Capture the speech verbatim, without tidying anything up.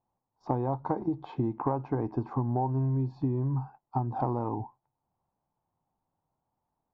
Sayaka Ichii graduated from Morning Musume and Hello!